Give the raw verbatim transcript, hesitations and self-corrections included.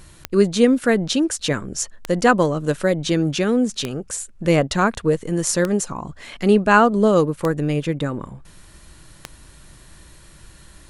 It was Jim Fred Jinx Jones, the double of the Fred Jim Jones Jinx they had talked with in the servants' hall, and he bowed low before the major domo.